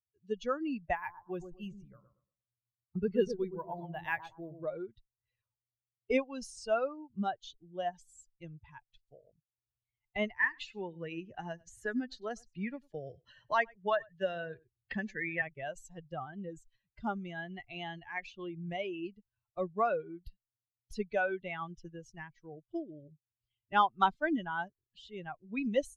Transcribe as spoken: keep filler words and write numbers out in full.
the journey back was easier because we were on the actual road. It was so much less impactful and actually uh, so much less beautiful. Like what the country, I guess, had done is come in and actually made a road to go down to this natural pool. Now, my friend and I, she and I, we missed